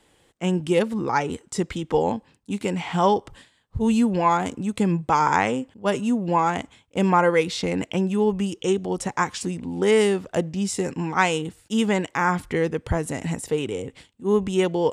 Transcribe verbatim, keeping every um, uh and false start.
and give light to people. You can help who you want. You can buy what you want in moderation, and you will be able to actually live a decent life even after the present has faded. You will be able